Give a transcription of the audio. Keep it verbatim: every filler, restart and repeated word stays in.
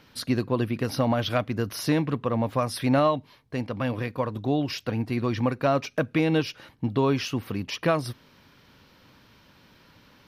conseguido a qualificação mais rápida de sempre para uma fase final. Tem também o recorde de golos, trinta e dois marcados, apenas dois sofridos. Caso